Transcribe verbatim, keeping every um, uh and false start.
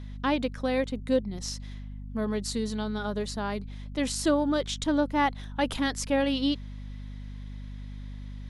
"I declare to goodness," murmured Susan on the other side, "there's so much to look at, I can't scarcely eat."